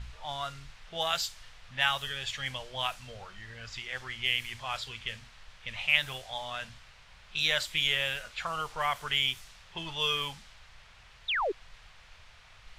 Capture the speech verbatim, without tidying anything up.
on Plus, now they're going to stream a lot more. You're going to see every game you possibly can can handle on E S P N, Turner property, Hulu,